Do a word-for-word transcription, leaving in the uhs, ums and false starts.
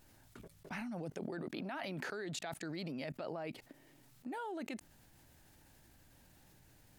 I don't know what the word would be, not encouraged after reading it, but like, no, like it's